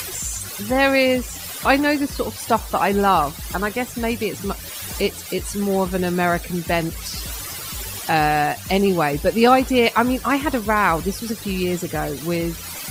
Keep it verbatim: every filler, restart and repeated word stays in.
there is, I know the sort of stuff that I love, and I guess maybe it's it's it's more of an American bent uh, anyway. But the idea, I mean, I had a row. This was a few years ago with